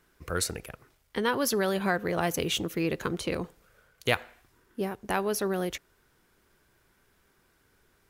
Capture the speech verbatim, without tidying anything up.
person again. And that was a really hard realization for you to come to. Yeah. Yeah, that was a really... Tr-